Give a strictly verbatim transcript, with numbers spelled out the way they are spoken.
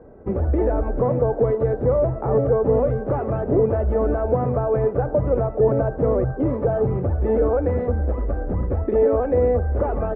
Bila mkongo kwenye show autoboy, kama unajiona mwamba wenzako tunakuona toy. Inga hii lione lione kama